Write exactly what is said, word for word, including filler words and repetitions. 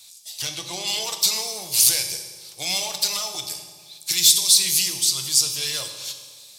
Pentru că un mort nu vede, un mort nu aude. Hristos e viu, slăvit să fie El.